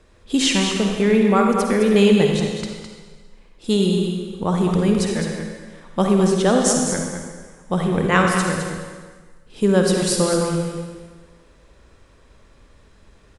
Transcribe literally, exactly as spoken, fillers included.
He shrank from hearing Margaret's very name mentioned. He, while he blamed her, while he was jealous of her, while he renounced her, he loves her sorely.